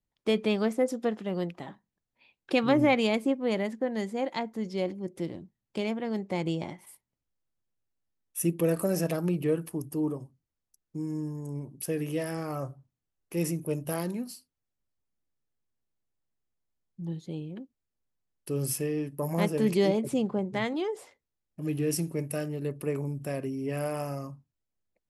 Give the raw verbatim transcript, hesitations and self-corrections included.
Te tengo esta súper pregunta. ¿Qué Dime. pasaría si pudieras conocer a tu yo del futuro? ¿Qué le preguntarías? Si pudiera conocer a mi yo del futuro, mm, sería, ¿qué? ¿cincuenta años? No sé. Entonces, vamos a ¿A hacer tu el yo del cincuenta años? A mi yo de cincuenta años le preguntaría.